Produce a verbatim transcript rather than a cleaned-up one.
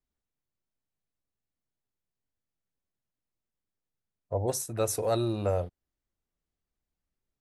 فبص ده سؤال.